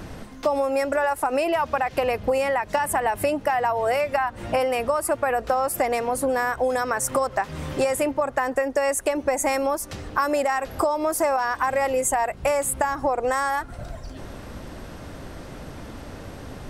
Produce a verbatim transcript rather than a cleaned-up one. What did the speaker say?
como un miembro de la familia o para que le cuiden la casa, la finca, la bodega, el negocio, pero todos tenemos una, una mascota. Y es importante entonces que empecemos a mirar cómo se va a realizar esta jornada.